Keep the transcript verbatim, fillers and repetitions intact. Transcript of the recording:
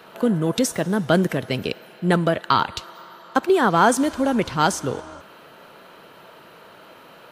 को नोटिस करना बंद कर देंगे। नंबर आठ, अपनी आवाज में थोड़ा मिठास लो।